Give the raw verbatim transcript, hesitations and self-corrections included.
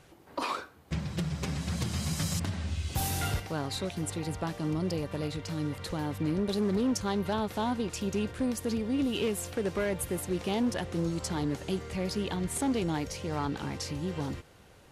Well, Shortland Street is back on Monday at the later time of twelve noon, but in the meantime, Val Falvey T D proves that he really is for the birds this weekend at the new time of eight thirty on Sunday night here on R T E one.